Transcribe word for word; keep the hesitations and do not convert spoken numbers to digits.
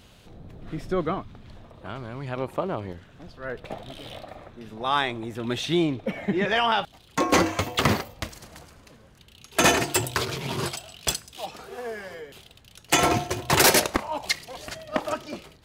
He's still going. Nah, man, we having fun out here. That's right. He's lying. He's a machine. Yeah, they don't have. Oh, hey. Oh, lucky.